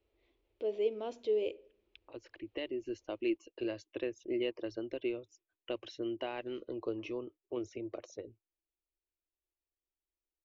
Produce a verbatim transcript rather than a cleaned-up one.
But they must do it. Els criteris establits en les tres lletres anteriors representaren en conjunt un cinc per cent.